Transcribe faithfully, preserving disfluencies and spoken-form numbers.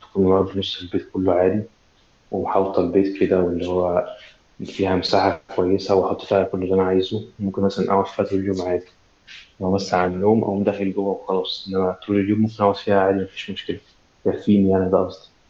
تكون واقف في نص البيت كله عادي، ومحاوطة البيت كده، واللي هو فيها مساحة كويسة وأحط فيها كل اللي أنا عايزه. ممكن مثلا أقعد فيها طول اليوم عادي، لو بس على النوم أو داخل جوه وخلاص، إنما طول اليوم ممكن أقعد فيها عادي، مفيش مشكلة. يكفيني يعني، ده قصدي.